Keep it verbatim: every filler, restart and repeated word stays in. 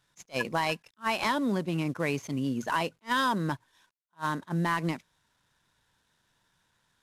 state. Like, I am living in grace and ease. I am um, a magnet